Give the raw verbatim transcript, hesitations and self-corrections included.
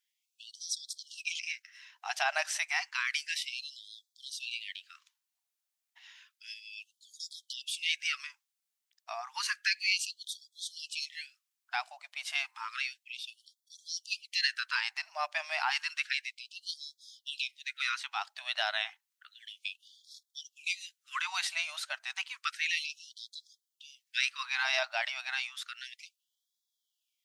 तो सोच करने के लिए अचानक से क्या है, गाड़ी का शेयरिंग, पुलिस वाली गाड़ी का, नहीं थी हमें। और हो सकता है कि ऐसा कुछ चीज टाकों के पीछे भाग रही हो पुलिस, होते रहता था आए दिन, वहाँ पे हमें आए दिन दिखाई देती थी कि देखो यहाँ से भागते हुए जा रहे हैं। घोड़े वो इसलिए यूज करते थे कि पथरीले बाइक वगैरह या गाड़ी वगैरह यूज करना मतलब